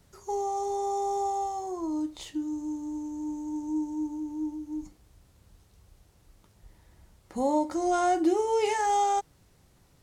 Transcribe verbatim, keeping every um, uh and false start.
Покладу я